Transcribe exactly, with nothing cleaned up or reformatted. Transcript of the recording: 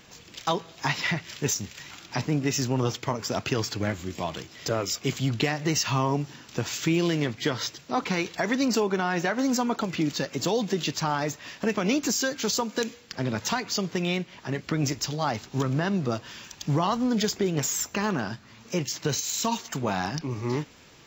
Oh, I, listen, I think this is one of those products that appeals to everybody. It does. If you get this home, the feeling of just, OK, everything's organised, everything's on my computer, it's all digitised, and if I need to search for something, I'm going to type something in, and it brings it to life. Remember, rather than just being a scanner, it's the software mm-hmm.